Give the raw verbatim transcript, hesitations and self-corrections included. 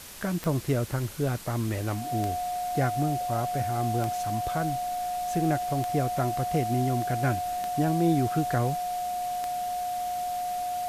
การท่องเที่ยวทางเรือตามแม่น้ำอูจากเมืองขวาไปหาเมืองสัมพันธ์ซึ่งนักท่องเที่ยวต่างประเทศนิยมกันนั้นยังมีอยู่คือเก่า